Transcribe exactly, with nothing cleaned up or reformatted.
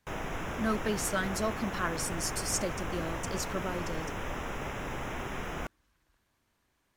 No baselines or comparisons to state-of-the-art is provided.